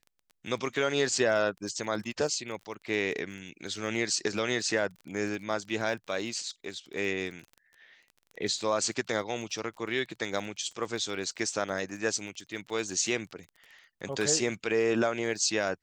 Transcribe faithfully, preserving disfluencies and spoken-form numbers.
No porque la universidad esté maldita, sino porque em, es una univers- es la universidad eh, más vieja del país. Es, em, esto hace que tenga como mucho recorrido y que tenga muchos profesores que están ahí desde hace mucho tiempo, desde siempre. Ok, Entonces siempre la universidad